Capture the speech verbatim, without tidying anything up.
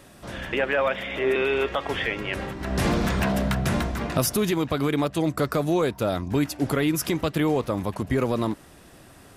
являлось покушением. А в студии мы поговорим о том, каково это – быть украинским патриотом в оккупированном